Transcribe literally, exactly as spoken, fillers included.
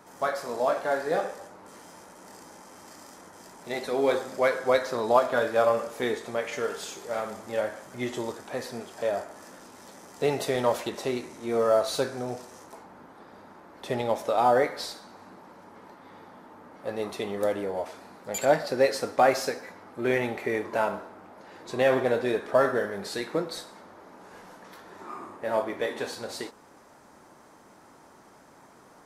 Wait till the light goes out. You need to always wait wait till the light goes out on it first to make sure it's um, you know used all the capacitance power. Then turn off your T your uh, signal, turning off the R X, and then turn your radio off. Okay, so that's the basic learning curve done. So now we're going to do the programming sequence, and I'll be back just in a sec.